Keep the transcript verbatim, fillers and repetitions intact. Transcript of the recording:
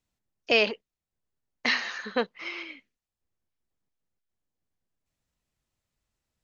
Eh,